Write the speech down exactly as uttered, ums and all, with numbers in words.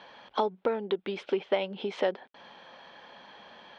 "I'll burn the beastly thing," he said.